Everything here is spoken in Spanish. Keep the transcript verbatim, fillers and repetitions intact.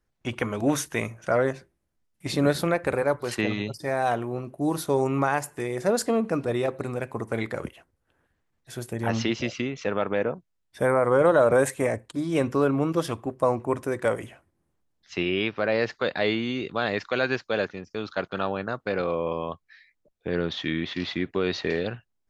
y que me guste, ¿sabes? Y si no es una carrera, pues que al menos Sí. sea algún curso, un máster. ¿Sabes qué? Me encantaría aprender a cortar el cabello. Eso estaría Ah, muy sí, sí, padre. sí, ser barbero. Ser barbero, la verdad es que aquí en todo el mundo se ocupa un corte de cabello. Sí, por ahí, escue- ahí, bueno, hay escuelas de escuelas, tienes que buscarte una buena, pero, pero sí, sí, sí, puede ser.